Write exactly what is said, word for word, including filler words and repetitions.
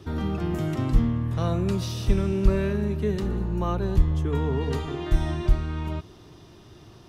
당신은 내게 말했죠.